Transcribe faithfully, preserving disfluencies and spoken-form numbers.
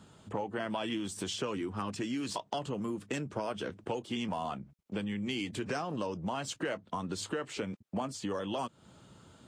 program I use to show you how to use Automove in Project Pokemon, then you need to download my script on description. Once you are logged